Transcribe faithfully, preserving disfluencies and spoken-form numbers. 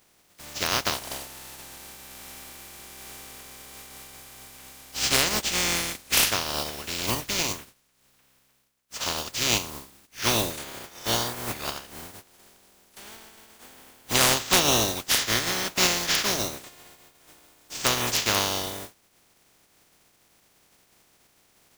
贾岛闲居守灵病，草径入荒原。鸟宿池边树，僧敲